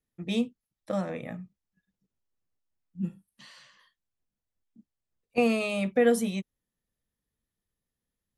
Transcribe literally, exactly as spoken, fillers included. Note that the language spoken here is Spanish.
Vi todavía. Eh, pero sí,